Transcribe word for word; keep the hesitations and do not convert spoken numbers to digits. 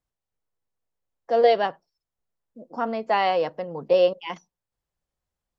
ก็เลยแบบความในใจอะอยากเป็นหมูเด้งไง